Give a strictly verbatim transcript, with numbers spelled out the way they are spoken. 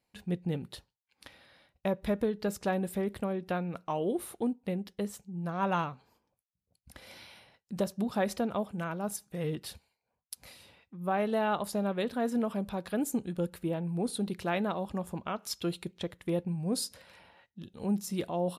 mitnimmt. Er päppelt das kleine Fellknäuel dann auf und nennt es Nala. Das Buch heißt dann auch Nalas Welt. Weil er auf seiner Weltreise noch ein paar Grenzen überqueren muss und die Kleine auch noch vom Arzt durchgecheckt werden muss und sie auch